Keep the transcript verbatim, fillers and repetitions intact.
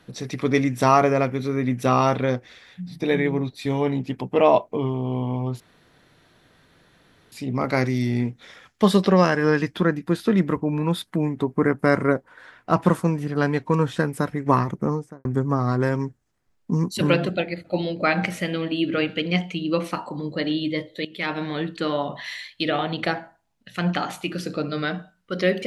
Cioè, tipo degli zar, della caduta degli zar, tutte le rivoluzioni, tipo, però, eh, sì, magari posso trovare la lettura di questo libro come uno spunto pure per approfondire la mia conoscenza al riguardo, non sarebbe male. Mm, mm. Soprattutto perché comunque, anche essendo un libro impegnativo, fa comunque ridere, tutto in chiave molto ironica. È fantastico, secondo me. Potrebbe